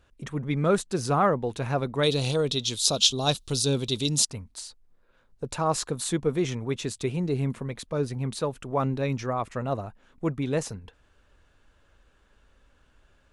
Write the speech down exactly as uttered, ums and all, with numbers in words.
It would be most desirable to have a greater heritage of such life-preservative instincts. The task of supervision, which is to hinder him from exposing himself to one danger after another, would be lessened.